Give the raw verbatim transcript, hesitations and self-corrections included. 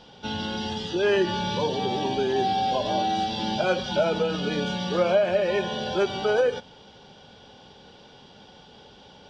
Sing holy thoughts and heavenly strain that make